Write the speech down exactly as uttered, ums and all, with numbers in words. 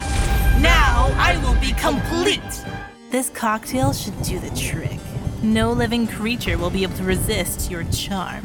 Now I will be complete! This cocktail should do the trick. No living creature will be able to resist your charm.